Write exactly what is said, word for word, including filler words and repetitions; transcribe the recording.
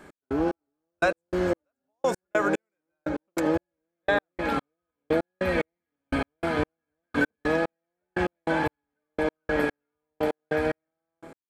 That almost never do.